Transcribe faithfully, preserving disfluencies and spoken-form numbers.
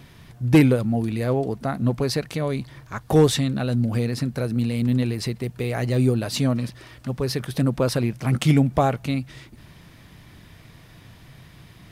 de la movilidad de Bogotá. No puede ser que hoy acosen a las mujeres en Transmilenio, en el S T P, haya violaciones. No puede ser que usted no pueda salir tranquilo a un parque